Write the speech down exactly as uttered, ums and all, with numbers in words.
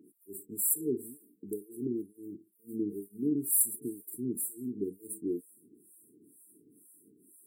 Je suis saisi d'avoir été numéro mille six cent trente-cinq de la